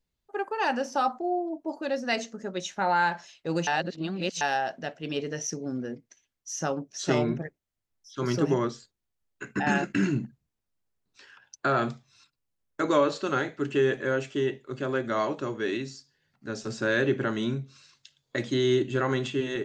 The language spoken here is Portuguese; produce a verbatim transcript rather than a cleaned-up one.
Procurada só por, por curiosidade, porque eu vou te falar, eu gostei do nenhum da, da primeira e da segunda. São, são, Sim, são muito são boas. ah, Ah, eu gosto, né? Porque eu acho que o que é legal, talvez, dessa série, pra mim, é que geralmente